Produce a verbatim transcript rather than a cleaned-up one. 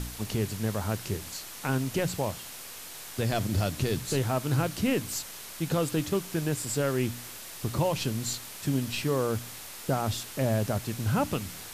My kids have never had kids. And guess what? They haven't had kids. They haven't had kids because they took the necessary precautions to ensure that uh, that didn't happen.